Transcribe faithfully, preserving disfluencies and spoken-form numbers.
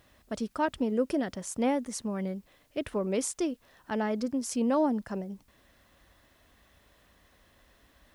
But he caught me looking at a snare this morning. It were misty, and I didn't see no one coming.